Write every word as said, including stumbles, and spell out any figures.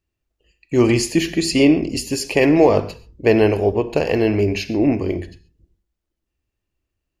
Juristisch gesehen ist es kein Mord, wenn ein Roboter einen Menschen umbringt.